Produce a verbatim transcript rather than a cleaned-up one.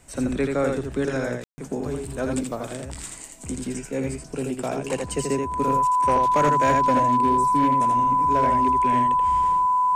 संतरे का जो पेड़ लगाया है वो भाई लग नहीं पा रहा है कि जिसके अभी पूरा निकाल के अच्छे से पूरा प्रॉपर बैग बनाएंगे, उसमें बनाएंगे लगाएंगे प्लांट।